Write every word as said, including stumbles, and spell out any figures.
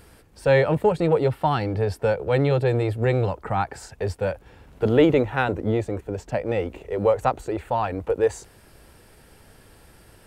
So unfortunately what you'll find is that when you're doing these ring lock cracks is that the leading hand that you're using for this technique, it works absolutely fine, but this